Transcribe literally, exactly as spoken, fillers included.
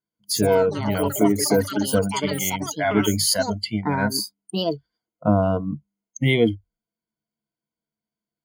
to, you know, thirty-six or seventeen games, averaging seventeen minutes. Um, he was